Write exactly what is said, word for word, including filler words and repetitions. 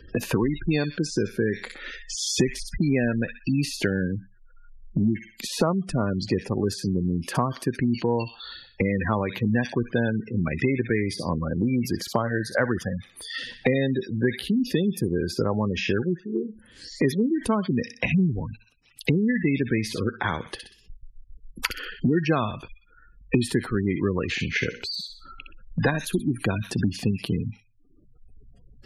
at three p.m. Pacific, six p.m. Eastern, you sometimes get to listen to me talk to people and how I connect with them in my database, online leads, expires, everything. And the key thing to this that I want to share with you is when you're talking to anyone in your database or out, your job is to create relationships. That's what you've got to be thinking.